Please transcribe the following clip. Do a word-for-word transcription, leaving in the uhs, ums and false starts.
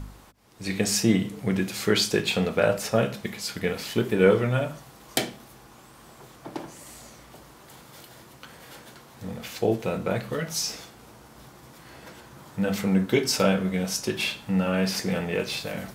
As you can see, we did the first stitch on the bad side because we're going to flip it over now. I'm going to fold that backwards. And then from the good side we're going to stitch nicely on the edge there.